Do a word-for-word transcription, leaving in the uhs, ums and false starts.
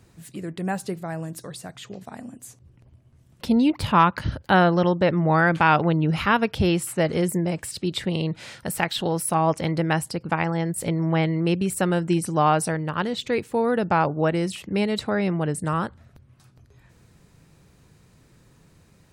either domestic violence or sexual violence. Can you talk a little bit more about when you have a case that is mixed between a sexual assault and domestic violence, and when maybe some of these laws are not as straightforward about what is mandatory and what is not?